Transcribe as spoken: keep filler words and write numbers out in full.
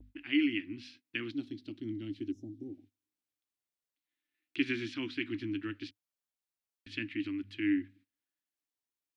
aliens, there was nothing stopping them going through the front door. Because there's this whole sequence in the director's sentries on the two